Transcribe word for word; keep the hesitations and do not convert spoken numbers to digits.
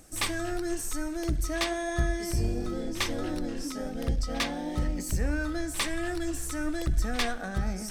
Summer, summertime. Summer, summer, summertime. Summer, summer, summertime.